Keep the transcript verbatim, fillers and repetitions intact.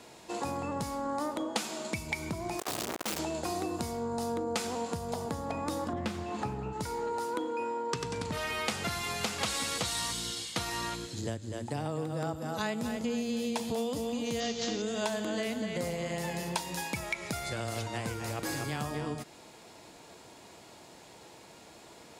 Lần đầu gặp anh đi phố kia chưa lên đèn, giờ này gặp nhau